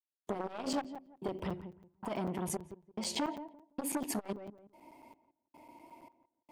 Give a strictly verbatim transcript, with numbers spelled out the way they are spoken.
La lescha ida preparata en versiun orchestra e sil suenter.